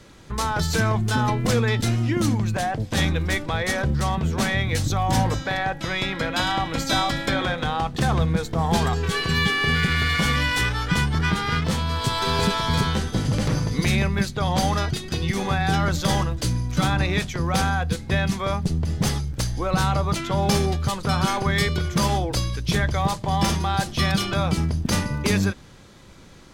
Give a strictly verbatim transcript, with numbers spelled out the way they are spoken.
Myself now, Willie, use that thing to make my eardrums ring. It's all a bad dream, and I'm in South Philly now. Tell him, Mister Horner. Me and Mister Horner in Yuma, Arizona, trying to hitch a ride to Denver. Well, out of a toll comes the highway patrol to check up on my gender. Is it